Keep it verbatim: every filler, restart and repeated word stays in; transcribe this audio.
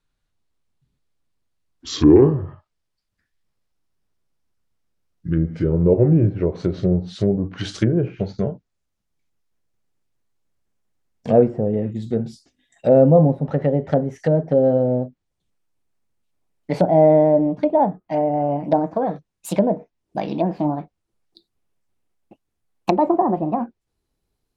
C'est vrai. Mais t'es un normie, genre c'est son son le plus streamé, je pense, non? Ah oui, c'est vrai, il y a Goosebumps. Euh, moi, mon son préféré de Travis Scott, euh, Le son, euh, truc là, euh, dans Astroworld, Psychomode. Bah, il est bien le son en vrai. T'aimes pas le son toi? Moi, j'aime bien.